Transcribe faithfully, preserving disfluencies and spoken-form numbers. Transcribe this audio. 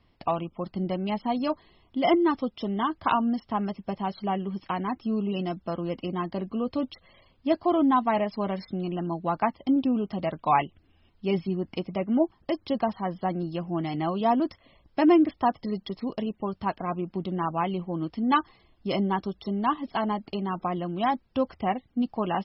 ጣው ሪፖርት እንደሚያሳየው ለእናቶችና ከአምስት ዓመት በታች ላሉ ህጻናት ይውሉ የነበሩ የጤና አገልግሎቶች የኮሮና ቫይረስ ወረርሽኝን ለመዋጋት እንዲውሉ ተደርገዋል። የዚህ ውጤት ደግሞ እጅግ አሳዛኝ የሆነ ነው ያሉት በመንግስታት ድርጅቱ ሪፖርት አቅራቢ ቡድን አባል የሆኑትና የእናቶችና ህጻናት ጤና ባለሙያ ዶክተር ኒኮላስ